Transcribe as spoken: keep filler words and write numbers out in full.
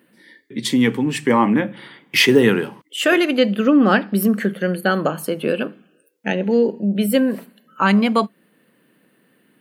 için yapılmış bir hamle işe de yarıyor. Şöyle bir de durum var. Bizim kültürümüzden bahsediyorum. Yani bu bizim anne baba